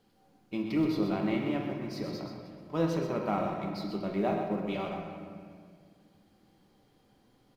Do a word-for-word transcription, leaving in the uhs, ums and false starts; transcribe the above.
Incluso la anemia perniciosa puede ser tratada en su totalidad por vía oral.